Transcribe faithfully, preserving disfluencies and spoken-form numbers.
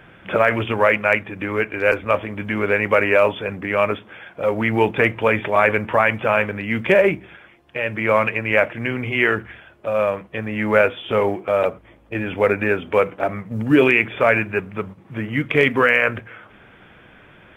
tonight was the right night to do it. It has nothing to do with anybody else. And be honest, uh, we will take place live in prime time in the U K and be on in the afternoon here uh, in the U S. So uh, it is what it is. But I'm really excited that the, the U K brand